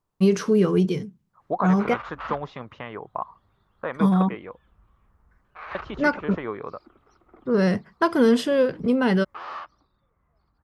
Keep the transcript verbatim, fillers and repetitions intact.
易出油一点。我感觉然后钙可能是中性偏油吧，但也没有特哦，别油。它 T 区其实那可是有油的。对，那可能是你买的